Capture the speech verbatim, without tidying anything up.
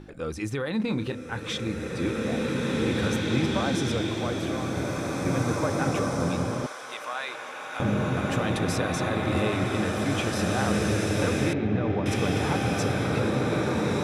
those. Is there anything we can actually do? Because these prices are quite strong. I mean, they're quite natural. I mean, if I am I'm trying to assess how to behave in a future scenario, I don't really know what's going to happen to them.